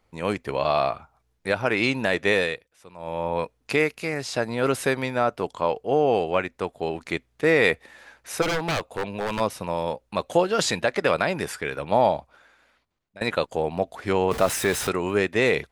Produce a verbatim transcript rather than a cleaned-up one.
においては、やはり院内で、その、経験者によるセミナーとかを割とこう受けて、それをまあ今後のその、まあ向上心だけではないんですけれども、何かこう目標を達成する上で、